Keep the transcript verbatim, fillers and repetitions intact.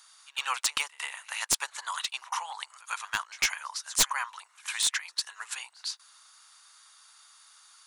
In order to get there, they had spent the night in crawling over mountain trails and scrambling through streams and ravines.